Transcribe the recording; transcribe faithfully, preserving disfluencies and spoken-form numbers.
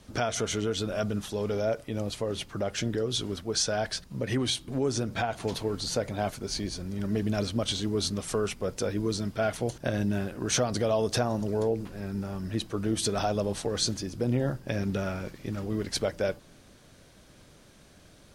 pass rushers, there's an ebb and flow to that, you know, as far as production goes with, with sacks. But he was was impactful towards the second half of the season. You know, maybe not as much as he was in the first, but uh, he was impactful. And uh, Rashawn's got all the talent in the world, and um, he's produced at a high level for us since he's been here. And, uh, you know, we would expect that.